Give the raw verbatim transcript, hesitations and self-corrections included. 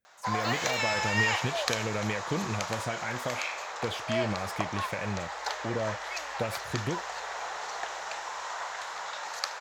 mehr Mitarbeiter, mehr Schnittstellen oder mehr Kunden hat, was halt einfach das Spiel maßgeblich verändert. Oder das Produkt